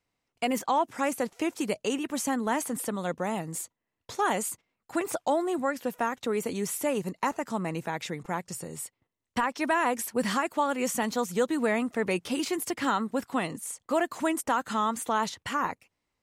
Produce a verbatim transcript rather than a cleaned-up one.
And is all priced at fifty to eighty percent less than similar brands. Plus, Quince only works with factories that use safe and ethical manufacturing practices. Pack your bags with high-quality essentials you'll be wearing for vacations to come with Quince. Go to quince.com slash pack